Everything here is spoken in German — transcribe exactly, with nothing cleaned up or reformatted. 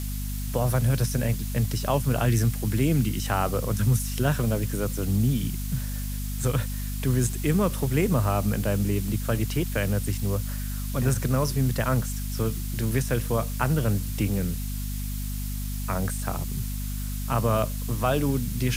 boah, wann hört das denn endlich auf mit all diesen Problemen, die ich habe? Und da musste ich lachen und da habe ich gesagt, so nie. So, du wirst immer Probleme haben in deinem Leben, die Qualität verändert sich nur. Und das ist genauso wie mit der Angst. So, du wirst halt vor anderen Dingen Angst haben. Aber weil du dir